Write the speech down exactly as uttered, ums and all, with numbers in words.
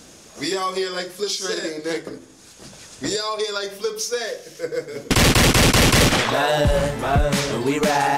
We out here like Flipset, nigga. We out here like Flipset. Man, man, we ride.